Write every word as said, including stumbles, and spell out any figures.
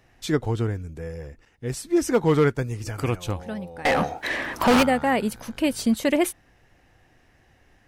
씨가 거절했는데 에스비에스가 거절했다는 얘기잖아요. 그렇죠. 그러니까요. 거기다가 이제 국회에 진출을 했